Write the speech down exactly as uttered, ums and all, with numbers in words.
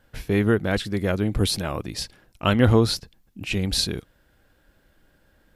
Favorite Magic the Gathering personalities. I'm your host, James Sue.